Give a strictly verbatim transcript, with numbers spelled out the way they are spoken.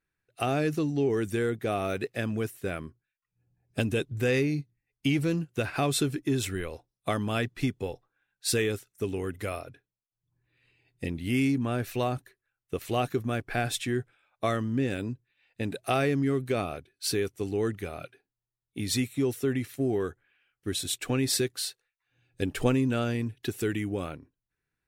I, the Lord their God, am with them, and that they, even the house of Israel, are my people, saith the Lord God. And ye, my flock, the flock of my pasture, are men, and I am your God, saith the Lord God. Ezekiel thirty-four, verses twenty-six and twenty-nine to thirty-one.